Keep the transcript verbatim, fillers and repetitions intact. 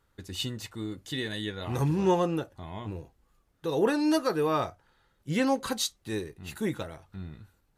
別に新築綺麗な家だな何も分かんない。ああもうだから俺の中では家の価値って低いから、うんうん、